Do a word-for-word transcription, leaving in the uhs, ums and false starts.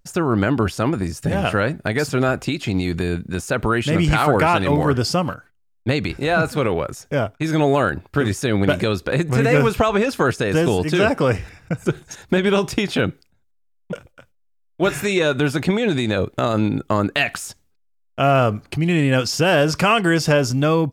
Just to remember some of these things, yeah. right? I guess they're not teaching you the, the separation Maybe of powers anymore. Maybe he forgot over the summer. Maybe. Yeah, that's what it was. yeah. He's going to learn pretty soon when but, he goes back. Today goes, was probably his first day of school, too. Exactly. So maybe they'll teach him. What's the, uh, there's a community note on, on X. Um, community note says Congress has no